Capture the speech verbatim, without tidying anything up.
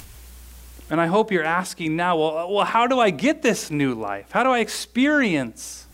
And I hope you're asking now, well, well, how do I get this new life? How do I experience